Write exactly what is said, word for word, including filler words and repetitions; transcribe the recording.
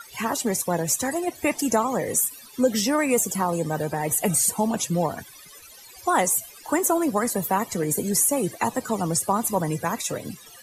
Cashmere sweaters starting at fifty dollars. Luxurious Italian leather bags, and so much more. Plus, Quince only works with factories that use safe, ethical, and responsible manufacturing.